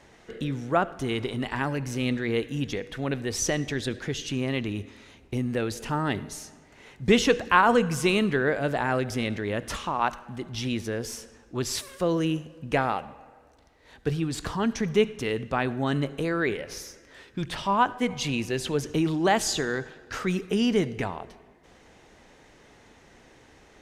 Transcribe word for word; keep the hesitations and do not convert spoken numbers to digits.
erupted in Alexandria, Egypt, one of the centers of Christianity in those times. Bishop Alexander of Alexandria taught that Jesus was fully God, but he was contradicted by one Arius, who taught that Jesus was a lesser created God.